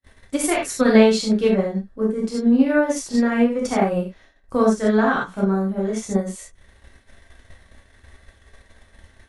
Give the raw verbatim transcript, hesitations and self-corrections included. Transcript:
This explanation, given with the demurest naivete, caused a laugh among her listeners.